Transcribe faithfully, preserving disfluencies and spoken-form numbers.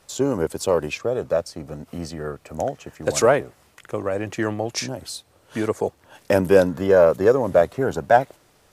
assume if it's already shredded, that's even easier to mulch if you want to. That's right. Go right into your mulch. Nice. Beautiful. And then the, uh, the other one back here is a back